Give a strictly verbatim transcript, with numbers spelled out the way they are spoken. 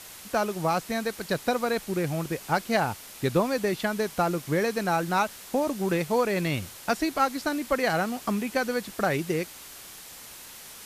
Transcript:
ਤਾਲੁਕ ਵਾਸਤਿਆਂ ਦੇ ਪਝੱਤਰ ਵਰੇ ਪੂਰੇ ਹੋਣ ਤੇ ਆਖਿਆ ਕਿ ਦੋਵੇਂ ਦੇਸ਼ਾਂ ਦੇ ਤਾਲੁਕ ਵੇਲੇ ਦੇ ਨਾਲ ਨਾਲ ਹੋਰ ਗੂੜੇ ਹੋ ਰਹੇ ਨੇ। ਅਸੀਂ ਪਾਕਿਸਤਾਨੀ ਪੜਿਆਰਾਂ ਨੂੰ ਅਮਰੀਕਾ ਦੇ ਵਿੱਚ ਪੜ੍ਹਾਈ ਦੇ